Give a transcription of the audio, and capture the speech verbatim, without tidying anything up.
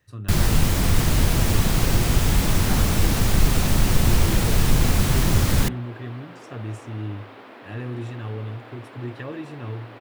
Eu queria muito saber se ela é original ou não, porque eu descobri que é original.